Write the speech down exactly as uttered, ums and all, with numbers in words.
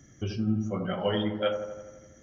Zwischen von der Oiliger